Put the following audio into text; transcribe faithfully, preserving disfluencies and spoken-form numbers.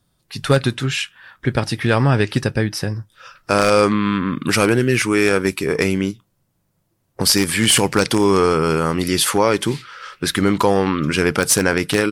qui toi te touche plus particulièrement, avec qui t'as pas eu de scène? Euh, j'aurais bien aimé jouer avec Amy. On s'est vu sur le plateau euh, un millier de fois et tout, parce que même quand j'avais pas de scène avec elle,